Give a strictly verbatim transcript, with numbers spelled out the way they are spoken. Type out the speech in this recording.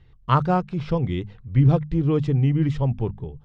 আঁকাআঁকির সঙ্গে বিভাগটির রয়েছে নিবিড় সম্পর্ক।